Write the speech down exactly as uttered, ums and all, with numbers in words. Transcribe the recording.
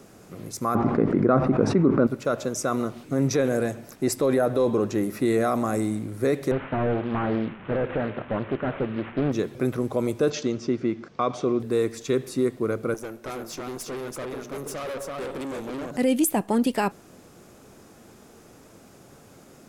numismatică, epigrafică, sigur, pentru ceea ce înseamnă, în genere, istoria Dobrogei, fie ea mai veche sau mai recentă. Pontica se distinge printr-un comitet științific absolut de excepție, cu reprezentanți și din străinătate și din țară, țară, prime mână. Revista Pontica